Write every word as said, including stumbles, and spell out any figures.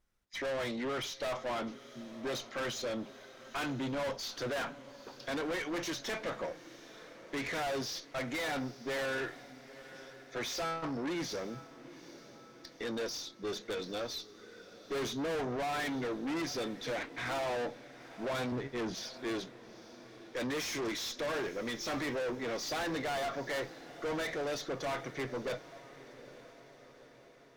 throwing your stuff on this person unbeknownst to them, and it, which is typical, because again, they're, for some reason in this this business, there's no rhyme or reason to how one is is initially started. I mean, some people, you know, sign the guy up, okay, go make a list, go talk to people, get